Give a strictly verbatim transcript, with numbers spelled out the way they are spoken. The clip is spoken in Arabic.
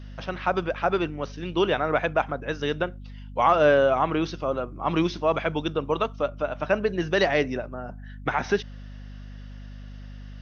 عشان حابب حابب الممثلين دول. يعني انا بحب احمد عز جدا، وعمرو يوسف او عمرو يوسف اه بحبه جدا برضك. ف... ف... فكان بالنسبه لي عادي، لا ما ما حسيتش